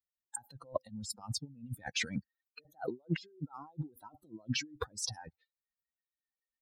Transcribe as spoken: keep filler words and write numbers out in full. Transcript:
ethical, and responsible manufacturing. Get that luxury vibe without the luxury price tag.